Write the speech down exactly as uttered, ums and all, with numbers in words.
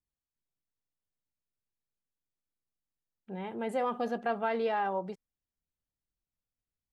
né? Mas é uma coisa para avaliar,